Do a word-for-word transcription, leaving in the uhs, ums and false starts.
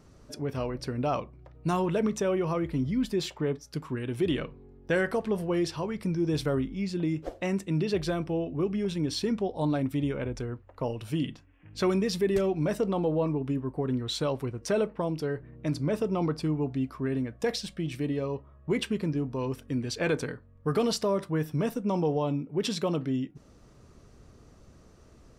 with how it turned out. Now let me tell you how you can use this script to create a video. There are a couple of ways how we can do this very easily, and in this example we'll be using a simple online video editor called Veed. So in this video, method number one will be recording yourself with a teleprompter, and method number two will be creating a text-to-speech video, which we can do both in this editor. We're gonna start with method number one, which is gonna be